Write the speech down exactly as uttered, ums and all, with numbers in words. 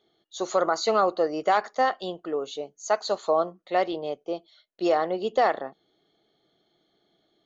Su formación autodidacta incluye saxofón, clarinete, piano y guitarra.